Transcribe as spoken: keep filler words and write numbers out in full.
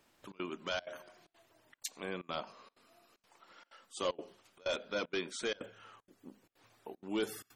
to move it back. And uh, so that that being said, with